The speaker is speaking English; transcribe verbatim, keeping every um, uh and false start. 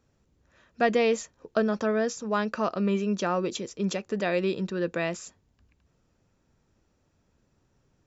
but there is a notorious one called Amazing Gel which is injected directly into the breasts